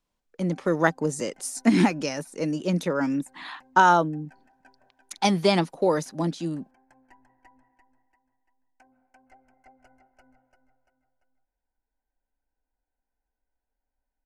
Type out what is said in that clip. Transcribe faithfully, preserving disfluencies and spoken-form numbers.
in the prerequisites, I guess, in the interims. Um, and then, of course, once you